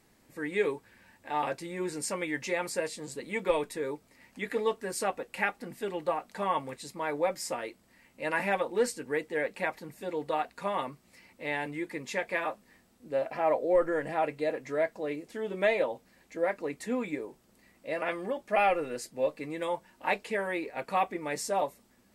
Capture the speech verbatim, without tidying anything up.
for you uh, to use in some of your jam sessions that you go to. You can look this up at captain fiddle dot com, which is my website, and I have it listed right there at captain fiddle dot com, and you can check out the how to order and how to get it directly through the mail directly to you. And I'm real proud of this book, and you know, I carry a copy myself